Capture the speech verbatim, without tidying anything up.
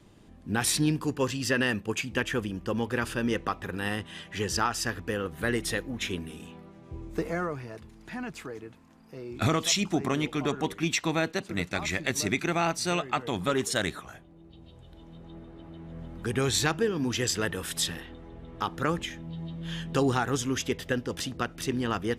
Na snímku pořízeném počítačovým tomografem je patrné, že zásah byl velice účinný. Hrot šípu pronikl do podklíčkové tepny, takže Eci vykrvácel, a to velice rychle. Kdo zabil muže z ledovce? A proč? Touha rozluštit tento případ přiměla vědce